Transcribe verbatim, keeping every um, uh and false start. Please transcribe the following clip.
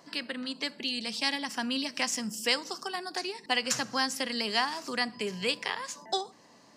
que permite privilegiar a las familias que hacen feudos con la notaría para que éstas puedan ser legadas durante décadas o